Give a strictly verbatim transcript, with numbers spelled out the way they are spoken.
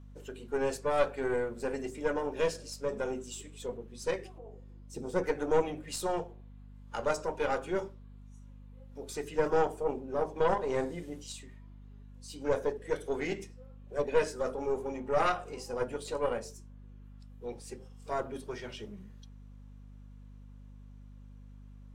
Pour ceux qui ne connaissent pas, que vous avez des filaments de graisse qui se mettent dans les tissus qui sont un peu plus secs. C'est pour ça qu'elle demande une cuisson à basse température pour que ces filaments fondent lentement et imbibent les tissus. Si vous la faites cuire trop vite, la graisse va tomber au fond du plat et ça va durcir le reste. Donc c'est pas le but recherché.